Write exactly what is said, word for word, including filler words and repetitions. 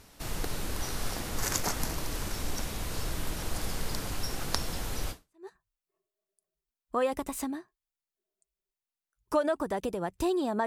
親方様、この子だけでは手に余る